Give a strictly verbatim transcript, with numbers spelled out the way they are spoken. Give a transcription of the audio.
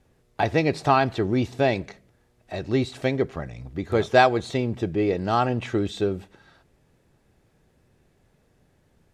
I think it's time to rethink at least fingerprinting, because yeah. that would seem to be a non-intrusive,